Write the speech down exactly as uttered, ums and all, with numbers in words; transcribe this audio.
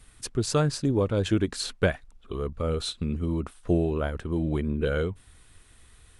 It's precisely what I should expect of a person who would fall out of a window.